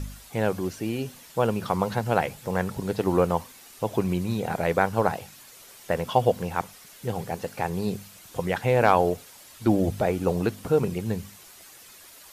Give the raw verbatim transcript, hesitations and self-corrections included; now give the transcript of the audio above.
ให้เราดูซิว่าเรามีความมั่งคั่งเท่าไหร่ตรงนั้นคุณก็จะรู้แล้วเนาะว่าคุณมีหนี้อะไรบ้างเท่าไหร่แต่ในข้อหกนี่ครับเรื่องของการจัดการหนี้ผมอยากให้เราดูไปลงลึกเพิ่มอีกนิดนึง